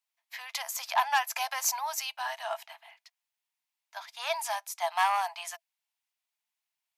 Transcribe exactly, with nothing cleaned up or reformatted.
fühlte es sich an, als gäbe es nur sie beide auf der Welt. Doch jenseits der Mauern dieser